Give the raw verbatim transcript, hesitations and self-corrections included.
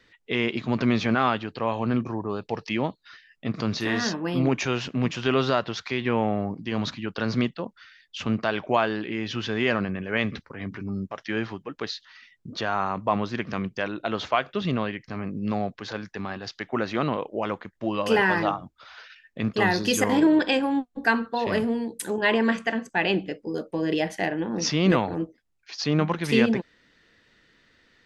Eh, y como te mencionaba, yo trabajo en el rubro deportivo, Ah, entonces bueno. muchos, muchos de los datos que yo, digamos que yo transmito son tal cual eh, sucedieron en el evento. Por ejemplo, en un partido de fútbol, pues ya vamos directamente al- a los factos y no directamente, no pues al tema de la especulación o, o a lo que pudo haber Claro, pasado. claro. Entonces Quizás es yo, un, es un sí, campo, es un, un área más transparente, pudo- podría ser, ¿no? sí, De no, pronto. sí, no, porque Sí, fíjate. no.